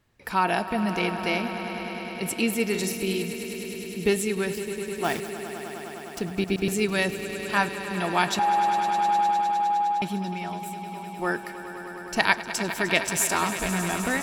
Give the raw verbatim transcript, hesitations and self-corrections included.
caught up in the day-to-day. It's easy to just be busy with life, to be busy with have you know watching, making the meals, work, to act, to forget to stop and remember.